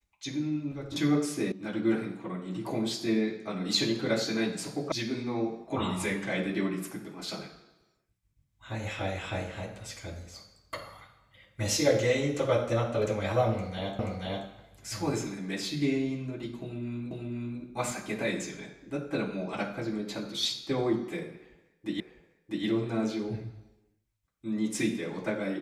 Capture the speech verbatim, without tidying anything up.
自分が中学生になるぐらいの頃に離婚して、あの、一緒に暮らしてないんで、そこから自分の好み全開で料理作ってましたね。はいはいはいはい、確かに、そっか。飯が原因とかってなったらでも嫌だもんね。もんね。そうですね、飯原因の離婚は避けたいですよね。だったらもうあらかじめちゃんと知っておいて、で、でいろんな味を、うん、についてお互い